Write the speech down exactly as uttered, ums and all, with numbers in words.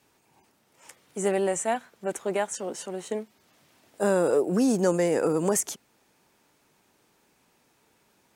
Isabelle Lasserre, votre regard sur, sur le film? euh, Oui, non mais euh, moi ce qui